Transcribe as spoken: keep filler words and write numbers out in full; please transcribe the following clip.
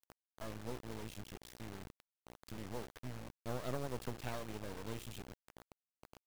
our work relationships to to be work. Mm-hmm. I, I don't want the totality of our relationship